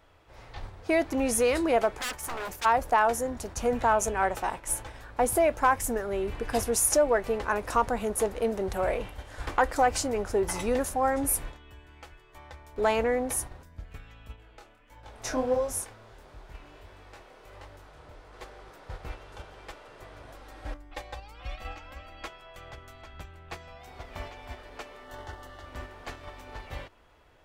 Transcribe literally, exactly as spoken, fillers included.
Here at the museum, we have approximately five thousand to ten thousand artifacts. I say approximately because we're still working on a comprehensive inventory. Our collection includes uniforms, lanterns, tools,